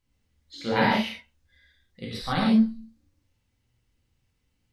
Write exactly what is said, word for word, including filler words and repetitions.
slash, it's fine.